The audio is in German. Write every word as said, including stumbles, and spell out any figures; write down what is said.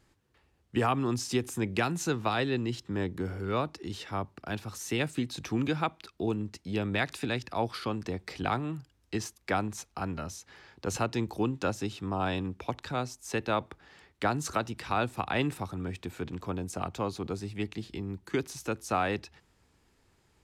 Wir haben uns jetzt eine ganze Weile nicht mehr gehört. Ich habe einfach sehr viel zu tun gehabt und ihr merkt vielleicht auch schon, der Klang ist ganz anders. Das hat den Grund, dass ich mein Podcast-Setup ganz radikal vereinfachen möchte für den Kondensator, sodass ich wirklich in kürzester Zeit